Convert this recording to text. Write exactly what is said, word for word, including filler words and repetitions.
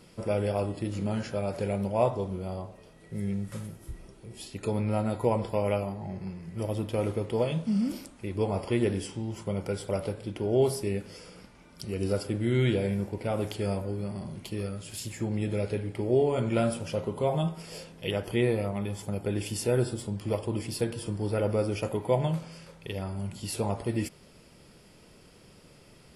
Là, les rajouter dimanche à tel endroit, bon, ben, une, c'est comme on est en accord entre la, le rasoteur et le captorin. Mm-hmm. Et bon, après, il y a des sous, ce qu'on appelle sur la tête de taureau, c'est, il y a des attributs, il y a une cocarde qui, a, qui se situe au milieu de la tête du taureau, un gland sur chaque corne, et après, ce qu'on appelle les ficelles, ce sont plusieurs tours de ficelles qui sont posées à la base de chaque corne, et qui sont après des